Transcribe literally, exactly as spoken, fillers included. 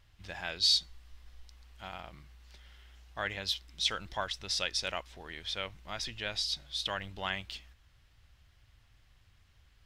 that has um, already has certain parts of the site set up for you. So I suggest starting blank.